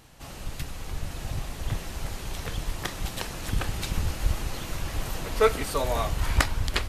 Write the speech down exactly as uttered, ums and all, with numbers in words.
It took you so long.